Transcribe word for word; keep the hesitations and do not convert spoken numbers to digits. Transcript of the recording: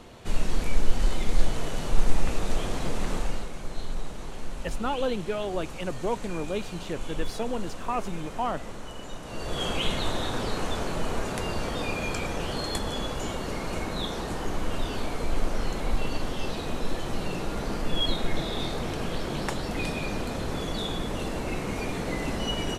It's not letting go, like in a broken relationship, that if someone is causing you harm,